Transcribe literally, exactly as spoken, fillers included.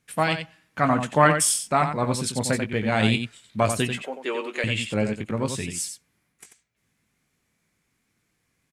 Spotify, canal de cortes, tá? Lá vocês conseguem pegar aí bastante conteúdo que a gente traz aqui para vocês.